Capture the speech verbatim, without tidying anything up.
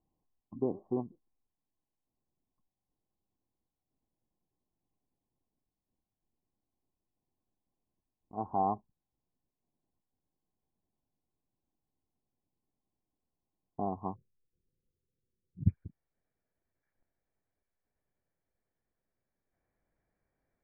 Bien, sí. Ajá, ajá.